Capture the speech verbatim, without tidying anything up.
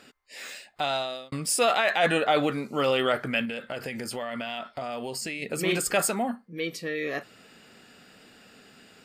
Um, so I I, do, I wouldn't really recommend it, I think is where I'm at. Uh, we'll see as me, we discuss it more. Me too.